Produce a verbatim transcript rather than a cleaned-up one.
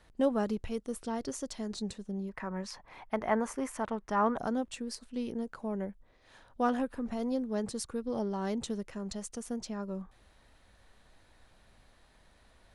Nobody paid the slightest attention to the newcomers, and Annesley settled down unobtrusively in a corner, while her companion went to scribble a line to the Countess de Santiago.